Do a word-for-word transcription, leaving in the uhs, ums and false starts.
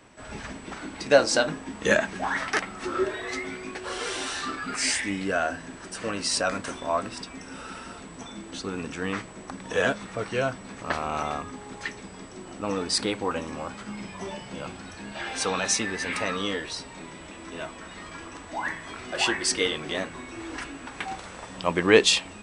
two thousand seven? Yeah. It's the uh, twenty-seventh of August. Just living the dream. Yeah, fuck yeah. Uh, don't really skateboard anymore. You know. So when I see this in ten years, you know, I should be skating again. I'll be rich.